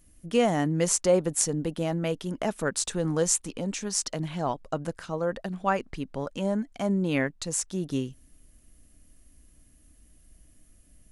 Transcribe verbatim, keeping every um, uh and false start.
Again, Miss Davidson began making efforts to enlist the interest and help of the colored and white people in and near Tuskegee.